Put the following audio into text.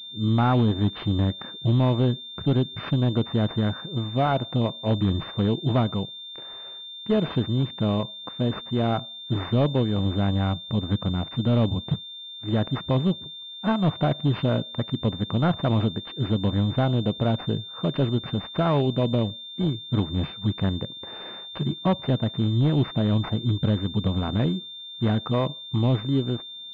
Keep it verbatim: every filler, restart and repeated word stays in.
mały wycinek umowy, który przy negocjacjach warto objąć swoją uwagą. Pierwszy z nich to kwestia zobowiązania podwykonawcy do robót. W jaki sposób? Ano w taki, że taki podwykonawca może być zobowiązany do pracy chociażby przez całą dobę i również w weekendy. Czyli opcja takiej nieustającej imprezy budowlanej jako możliwy